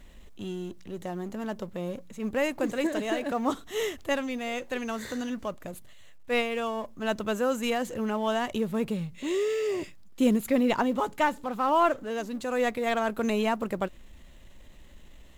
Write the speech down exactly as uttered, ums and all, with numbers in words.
y literalmente me la topé. Siempre cuento la historia de cómo terminé, terminamos estando en el podcast, pero me la topé hace dos días en una boda y fue que tienes que venir a mi podcast, por favor. Desde hace un chorro ya quería grabar con ella porque